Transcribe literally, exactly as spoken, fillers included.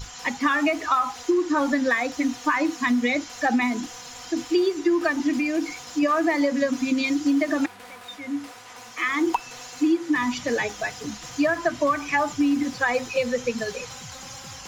a target of two thousand likes and five hundred comments. So please do contribute your valuable opinion in the comment section and please smash the like button. Your support helps me to thrive every single day.